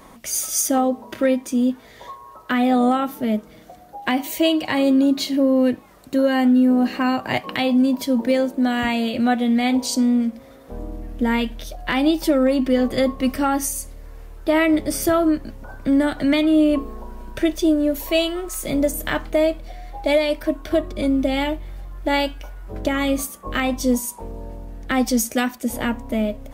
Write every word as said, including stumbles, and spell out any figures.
So pretty. I love it. I think I need to do a new house. I, I need to build my modern mansion. Like, I need to rebuild it because there are so no, many pretty new things in this update that I could put in there. Like, guys, I just I just love this update.